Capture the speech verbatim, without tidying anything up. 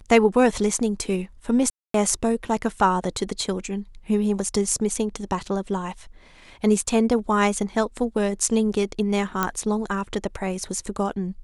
They were worth listening to, for Mister Hare spoke like a father to the children whom he was dismissing to the battle of life, and his tender, wise, and helpful words lingered in their hearts long after the praise was forgotten.